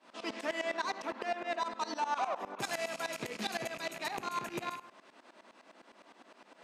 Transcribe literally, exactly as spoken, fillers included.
पिछे ना छड्डे मेरा पल्ला।